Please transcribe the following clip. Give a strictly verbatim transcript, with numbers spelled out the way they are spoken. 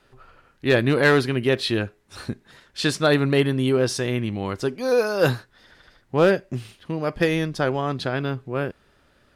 Yeah, New Era's going to get you. It's just not even made in the U S A anymore. It's like, ugh, what? Who am I paying? Taiwan, China, what?